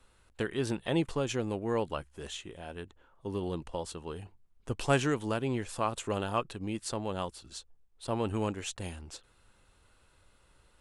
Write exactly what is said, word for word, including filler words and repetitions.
There isn't any pleasure in the world like this, she added, a little impulsively. The pleasure of letting your thoughts run out to meet someone else's, someone who understands.